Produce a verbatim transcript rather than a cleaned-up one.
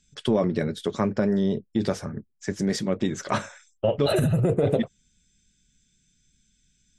とはみたいな、ちょっと簡単にゆたさん説明してもらっていいですか？どう